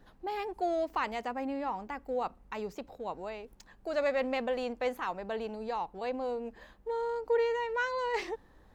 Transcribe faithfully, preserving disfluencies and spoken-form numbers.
แม่งกูฝันอยากจะไปนิวยอร์กแต่กูแบบอายุสิบขวบเว้ยกูจะไปเป็นเมเบลีนเป็นสาวเมเบลีนนิวยอร์กเว้ยมึงมึงกูดีใจมากเลย